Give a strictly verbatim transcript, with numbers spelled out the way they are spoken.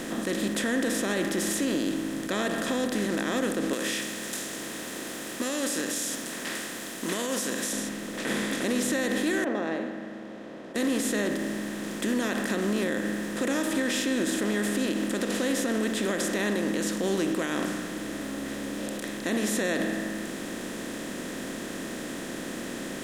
that he turned aside to see, God called to him out of the bush, "Moses, Moses." And he said, "Here am I." Then he said, "Do not come near. Put off your shoes from your feet, for the place on which you are standing is holy ground." And he said,